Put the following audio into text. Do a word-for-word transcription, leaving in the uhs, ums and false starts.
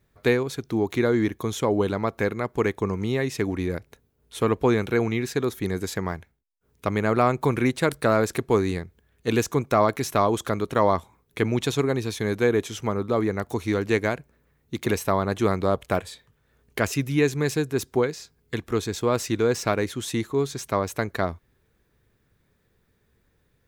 Mateo se tuvo que ir a vivir con su abuela materna por economía y seguridad. Solo podían reunirse los fines de semana. También hablaban con Richard cada vez que podían. Él les contaba que estaba buscando trabajo, que muchas organizaciones de derechos humanos lo habían acogido al llegar y que le estaban ayudando a adaptarse. Casi diez meses después, el proceso de asilo de Sara y sus hijos estaba estancado.